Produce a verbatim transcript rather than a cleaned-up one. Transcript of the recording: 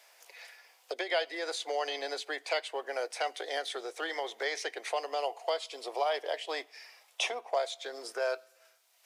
The big idea this morning in this brief text, we're going to attempt to answer the three most basic and fundamental questions of life. Actually, two questions that